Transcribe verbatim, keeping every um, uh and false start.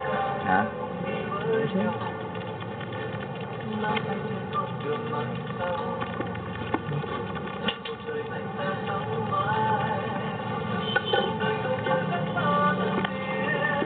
Hả?